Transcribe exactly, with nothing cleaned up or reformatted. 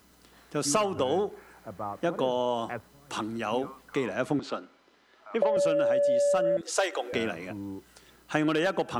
就收到一個朋友寄嚟一封信，呢封信係自新西貢寄嚟嘅，係我哋一個朋